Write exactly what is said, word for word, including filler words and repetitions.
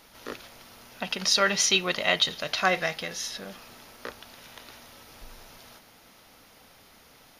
I can sort of see where the edge of the Tyvek is. So.